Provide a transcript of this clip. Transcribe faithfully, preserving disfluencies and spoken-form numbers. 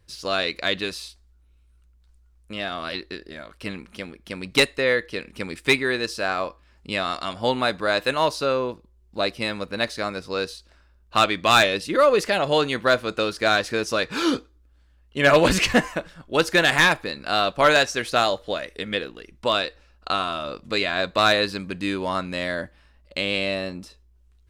It's like I just, you know, I you know can can we can we get there? Can can we figure this out? You know, I'm holding my breath, and also like him with the next guy on this list, Javi Baez. You're always kind of holding your breath with those guys because it's like, you know, what's gonna, what's gonna happen? Uh, part of that's their style of play, admittedly, but uh, but yeah, I have Baez and Baddoo on there, and